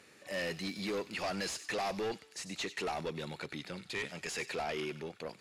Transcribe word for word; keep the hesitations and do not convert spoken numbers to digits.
eh, di Io, Johannes Klabo, si dice Klabo, abbiamo capito, sì. Anche se Klaibo, però